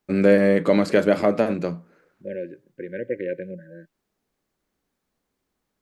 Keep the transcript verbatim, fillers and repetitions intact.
¿Dónde, cómo es que has viajado tanto? Bueno, yo- primero porque ya tengo una edad.